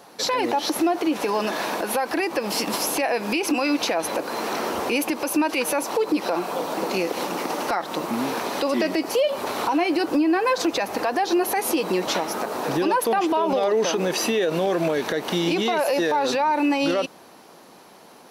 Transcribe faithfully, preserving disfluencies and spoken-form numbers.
Мешает, а посмотрите, он закрыт вся, весь мой участок. Если посмотреть со спутника карту, то вот эта тень, она идет не на наш участок, а даже на соседний участок. Дело У нас в том, там что болото. нарушены все нормы, какие и есть. И пожарные.